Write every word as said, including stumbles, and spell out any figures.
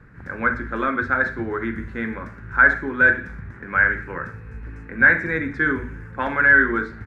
and went to Columbus High School, where he became a high school legend in Miami, Florida. In nineteen eighty-two, Paul Mainieri was